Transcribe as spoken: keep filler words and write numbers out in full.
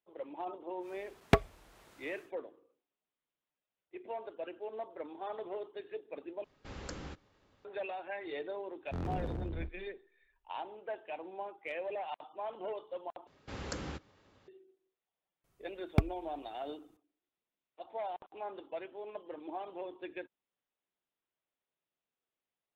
பிரம்மானுபவமே ஏற்படும். இப்போ அந்த பரிபூர்ண பிரம்மானுபவத்துக்கு பிரதிபலங்களாக ஏதோ ஒரு கர்மா இருந்துருக்கு. அந்த கர்மா கேவல ஆத்மானுபவத்தை என்று சொன்னோமானால் அப்போ ஆத்மா அந்த பரிபூர்ண பிரம்மானுபவத்துக்கு